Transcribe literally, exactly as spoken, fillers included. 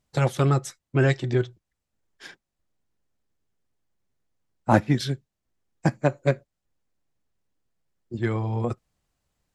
Taraflarını at. Merak ediyorum. Hayır. Yo,